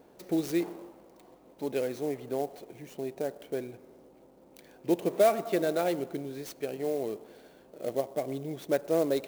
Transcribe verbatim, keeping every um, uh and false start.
posé pour des raisons évidentes vu son état actuel. D'autre part, Étienne Anaheim, que nous espérions avoir parmi nous ce matin, m'a écrit